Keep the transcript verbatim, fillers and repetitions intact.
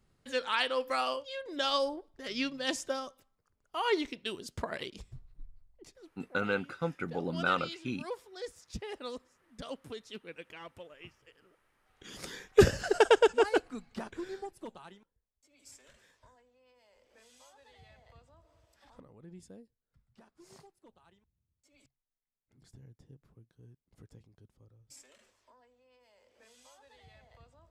As an idol, bro, you know that you messed up. All you can do is pray. pray. An uncomfortable that amount of, of heat. Ruthless channels don't put you in a compilation. Hold on, what did he say? Is there a tip for good for taking good photos?